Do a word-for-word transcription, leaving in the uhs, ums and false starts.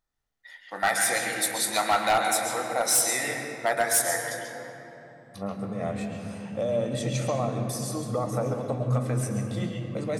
Por mais que seja difícil conciliar uma data, se for para ser, vai dar certo. Não, também acho. É, deixa eu te falar, eu preciso dar uma saída, vou tomar um cafezinho aqui, mas mais